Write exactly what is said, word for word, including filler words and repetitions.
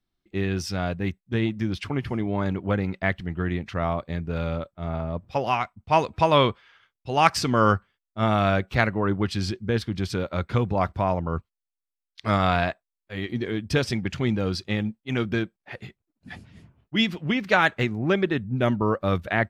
is uh, they they do this twenty twenty-one wedding active ingredient trial, and the uh, poly, poly, poly, poloxamer uh, category, which is basically just a, a co-block polymer, uh, a, testing between those. And you know the we've we've got a limited number of active